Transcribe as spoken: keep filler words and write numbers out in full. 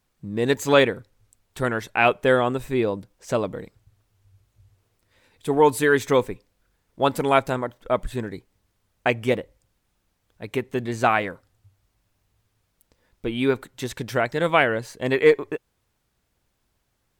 Minutes later, Turner's out there on the field celebrating. It's a World Series trophy. Once-in-a-lifetime opportunity. I get it. I get the desire. But you have just contracted a virus, and it, it